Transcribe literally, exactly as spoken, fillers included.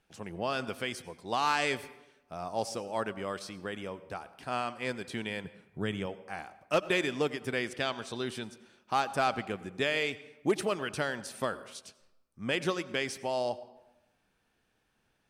twenty-one, the Facebook Live, uh, also R W R C radio dot com, and the TuneIn Radio app. Updated look at today's Commerce Solutions hot topic of the day. Which one returns first? Major League Baseball